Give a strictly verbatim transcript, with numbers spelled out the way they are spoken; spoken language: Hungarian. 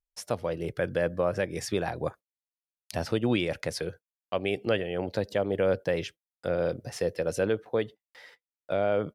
az tavaly lépett be ebbe az egész világba. Tehát, hogy új érkező, ami nagyon jól mutatja, amiről te is ö, beszéltél az előbb, hogy ö,